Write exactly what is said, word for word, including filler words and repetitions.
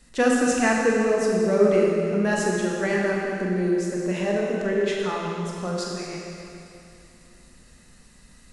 Just as Captain Wilson rode in, a messenger ran up with the news that the head of the British colony was close at hand.